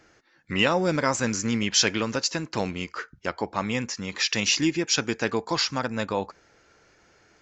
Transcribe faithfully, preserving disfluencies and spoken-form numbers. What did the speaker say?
Miałem razem z nimi przeglądać ten tomik, jako pamiętnik szczęśliwie przebytego koszmarnego okresu.